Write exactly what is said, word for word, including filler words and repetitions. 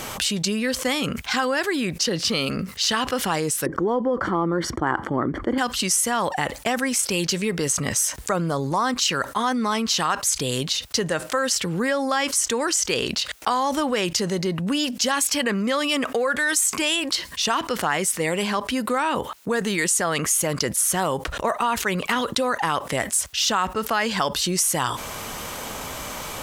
you do your thing. However you cha-ching, Shopify is the global commerce platform that helps you sell at every stage of your business. From the launch your online shop stage to the first real-life store stage, all the way to the did we just hit a million orders stage, Shopify's there to help you grow. Whether you're selling scented soap or offering outdoor outfits, Shopify helps you sell.